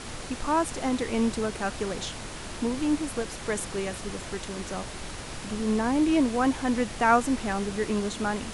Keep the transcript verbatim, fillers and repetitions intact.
He paused to enter into a calculation, moving his lips briskly as he whispered to himself, "Between ninety and one hundred thousand pounds of your English money.